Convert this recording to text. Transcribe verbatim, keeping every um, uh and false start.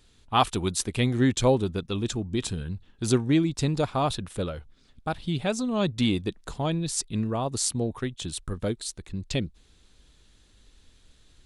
Afterwards the kangaroo told her that the little bittern is a really tender-hearted fellow, but he has an idea that kindness in rather small creatures provokes the contempt.